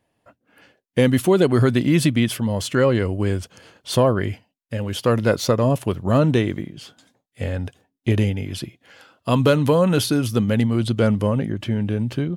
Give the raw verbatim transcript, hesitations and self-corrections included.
And before that, we heard the Easy Beats from Australia with Sorry, and we started that set off with Ron Davies and It Ain't Easy. I'm Ben Vaughn. This is the Many Moods of Ben Vaughn that you're tuned into.